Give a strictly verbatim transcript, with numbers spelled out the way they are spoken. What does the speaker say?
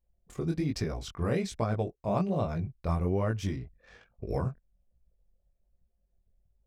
for the details, grace bible online dot org, or